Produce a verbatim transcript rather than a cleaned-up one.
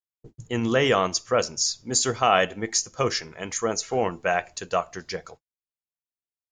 In Layon's presence, Mister Hyde mixed the potion and transformed back to Doctor Jekyll.